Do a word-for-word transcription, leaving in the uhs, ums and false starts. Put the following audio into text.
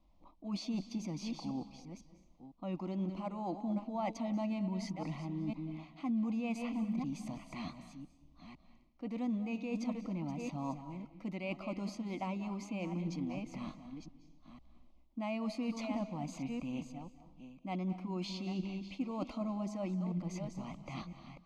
옷이 찢어지고 얼굴은 바로 공포와 절망의 모습을 한 한 무리의 사람들이 있었다. 그들은 내게 접근해 와서 그들의 겉옷을 나의 옷에 문질렀다. 나의 옷을 쳐다보았을 때 나는 그 옷이 피로 더러워져 있는 것을 보았다.